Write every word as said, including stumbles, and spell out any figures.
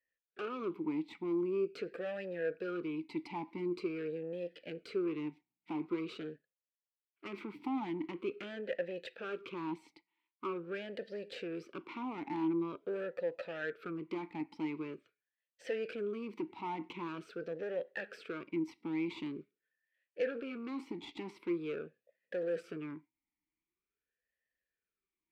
all of which will lead to growing your ability to tap into your unique intuitive vibration. And for fun, at the end of each podcast, I'll randomly choose a Power Animal Oracle card from a deck I play with, so you can leave the podcast with a little extra inspiration. It'll be a message just for you, the listener.